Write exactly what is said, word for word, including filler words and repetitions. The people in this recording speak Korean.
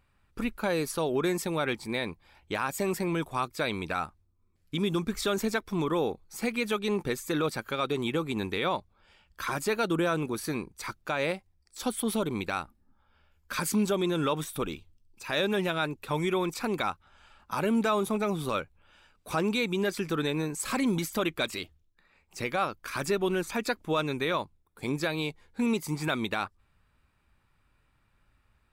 아프리카에서 오랜 생활을 지낸 야생생물 과학자입니다. 이미 논픽션 세 작품으로 세계적인 베스트셀러 작가가 된 이력이 있는데요. 가재가 노래하는 곳은 작가의 첫 소설입니다. 가슴 저미는 러브스토리, 자연을 향한 경이로운 찬가, 아름다운 성장소설, 관계의 민낯을 드러내는 살인 미스터리까지. 제가 가재본을 살짝 보았는데요. 굉장히 흥미진진합니다.